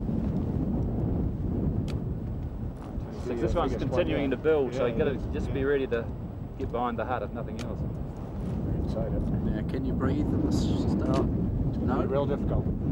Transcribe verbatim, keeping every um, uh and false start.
So this one's continuing to build, yeah, so you got to just yeah. be ready to get behind the hut if nothing else. Now, can you breathe in this start? It's no? Real difficult.